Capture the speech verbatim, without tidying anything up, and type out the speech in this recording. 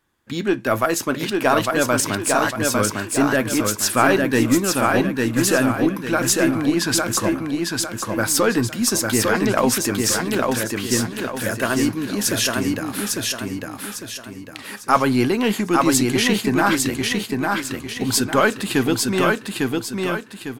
Bibel, da weiß man echt gar nicht mehr, was man sagen soll. Denn da geht es zwei, der Jünger darum, dass er einen guten Platz neben Jesus bekommt. Was soll denn dieses Gerangel auf dem Treppchen, wer da neben Jesus stehen darf? Aber je länger ich über diese Geschichte nachdenke, umso deutlicher wird mir,